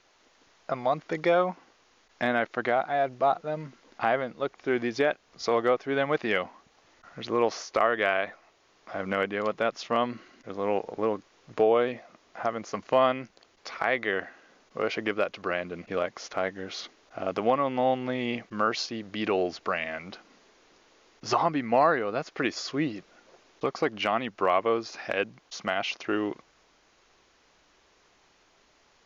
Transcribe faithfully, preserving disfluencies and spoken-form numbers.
a month ago, and I forgot I had bought them. I haven't looked through these yet, so I'll go through them with you. There's a little star guy. I have no idea what that's from. There's a little, a little boy having some fun. Tiger. Well, I should give that to Brandon. He likes tigers. Uh, the one and only Mercy Beetles brand. Zombie Mario, that's pretty sweet. Looks like Johnny Bravo's head smashed through